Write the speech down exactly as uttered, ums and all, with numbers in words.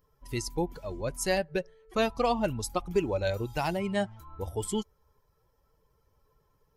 فيسبوك أو واتساب فيقرأها المستقبل ولا يرد علينا، وخصوصا